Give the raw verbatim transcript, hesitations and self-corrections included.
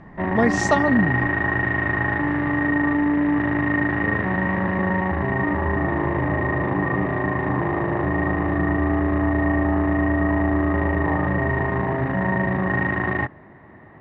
My son!